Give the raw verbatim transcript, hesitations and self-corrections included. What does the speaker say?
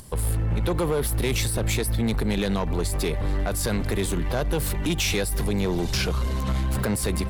Итоговая встреча с общественниками Ленобласти, оценка результатов и чествование лучших. В конце декабря